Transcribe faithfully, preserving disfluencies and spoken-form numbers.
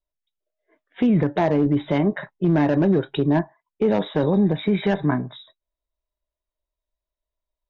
Fill de pare eivissenc i mare mallorquina, era el segon de sis germans.